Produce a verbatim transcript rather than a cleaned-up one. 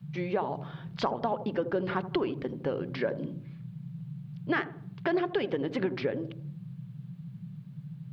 需要找到一个跟他对等的人。那跟他对等的这个人，